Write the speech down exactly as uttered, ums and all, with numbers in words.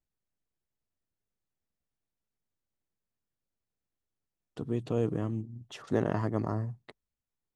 طب ايه، طيب يا عم شوف لنا اي حاجة معاه.